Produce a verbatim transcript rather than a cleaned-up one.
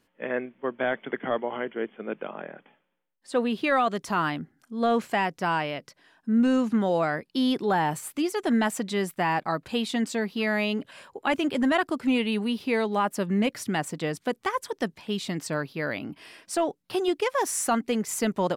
and we're back to the carbohydrates in the diet. So we hear all the time, low-fat diet, move more, eat less. These are the messages that our patients are hearing. I think in the medical community, we hear lots of mixed messages, but that's what the patients are hearing. So can you give us something simple that